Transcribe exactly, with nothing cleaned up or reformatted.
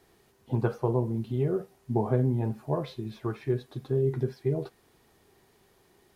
In the following year, Bohemian forces refused to take the field.